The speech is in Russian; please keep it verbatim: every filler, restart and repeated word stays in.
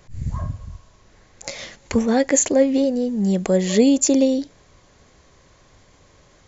благословение небожителей